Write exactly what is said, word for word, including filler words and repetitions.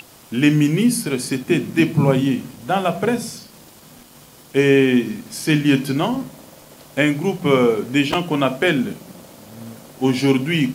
les ministres s'étaient déployés dans la presse et ces lieutenants, un groupe de gens qu'on appelle aujourd'hui